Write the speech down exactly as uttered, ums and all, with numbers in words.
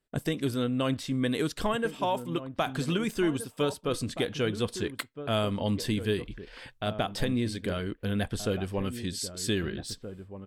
I think it was in a ninety minute. It was kind of half look back because Louis Theroux was the first person to get Joe Exotic um, on T V uh, about ten years ago in an episode of one of his series.